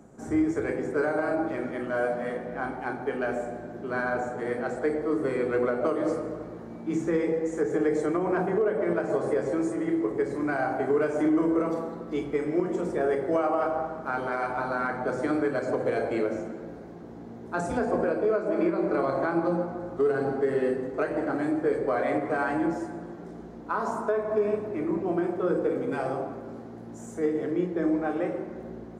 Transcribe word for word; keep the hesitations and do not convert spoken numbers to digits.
Sí, se registrarán en, en la, eh, ante los las, eh, aspectos de regulatorios y se, se seleccionó una figura que es la asociación civil, porque es una figura sin lucro y que mucho se adecuaba a la, a la actuación de las cooperativas. Así las cooperativas vinieron trabajando durante prácticamente cuarenta años, hasta que en un momento determinado se emite una ley,